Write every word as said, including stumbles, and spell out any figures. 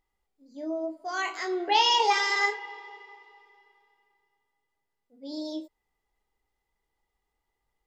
U for umbrella. V